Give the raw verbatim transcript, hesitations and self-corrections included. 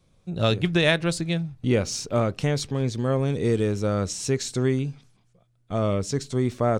Uh, give the address again. Yes, uh, Camp Springs, Maryland. It is uh, six three five